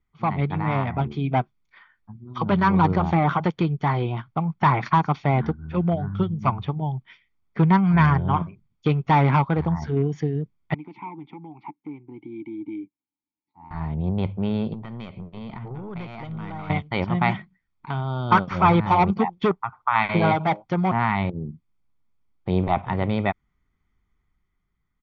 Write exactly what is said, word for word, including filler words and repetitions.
From ไหนก็ได้ Anywhere บางทีแบบเอเขาไปนั่งร้านกาแฟอเขาจะเกรงใจไงต้องจ่ายค่ากาแฟอ่ทุกชั่วโมงครึ่งสองาชั่วโมงคือนั่งเออนานเนาะเกรงใจเขาก็เลยต้องซื้อใช่ซื้ออันนี้ก็เช่าเป็นชั่วโมงชัดเจนเลยดีดีดีใช่มีเน็ตมีอินเทอร์เน็ตมีอ่ะโอ้กาแฟเด็ดแรอ่ะหน่อยกาแฟงเสพเข้าไปๆใช่ไหมเออปลั๊กไฟใช่พร้อมมีแบบทุกจุดปลั๊กไฟเผื่อแบตจะหมดใช่มีแบบอาจจะมีแบบ